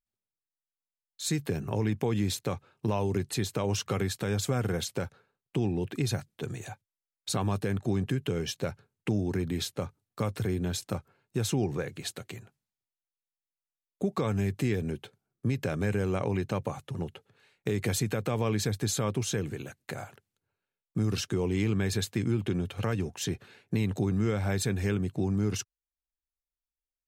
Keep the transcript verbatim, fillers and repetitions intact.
Siten oli pojista, Lauritsista, Oskarista ja Sverrestä tullut isättömiä, samaten kuin tytöistä, Tuuridista, Katriinesta ja Sulveegistakin. Kukaan ei tiennyt, mitä merellä oli tapahtunut, eikä sitä tavallisesti saatu selvillekään. Myrsky oli ilmeisesti yltynyt rajuksi, niin kuin myöhäisen helmikuun myrsky.